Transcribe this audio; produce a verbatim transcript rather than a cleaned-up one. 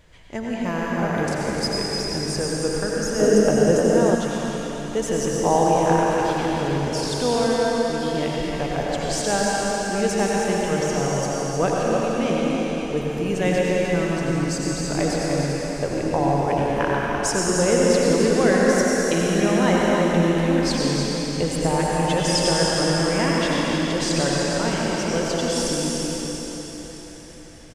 And we have our discourse scoops. And so for the purposes of this analogy, this is all we have. We can't go to the store, we can't pick up extra stuff. We just have to think to ourselves, what can we make with these ice cream cones and these scoops of ice cream that we already have? So the way this really works in real life when you're doing chemistry is that you just start running a reaction, you just start combining. So let's just see